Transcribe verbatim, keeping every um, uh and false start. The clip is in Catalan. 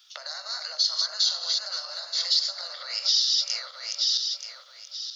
Parava la setmana següent a la gran festa dels Reis.